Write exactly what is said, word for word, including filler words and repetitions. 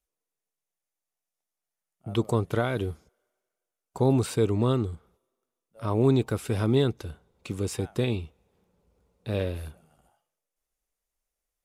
Do contrário, como ser humano, a única ferramenta que você tem é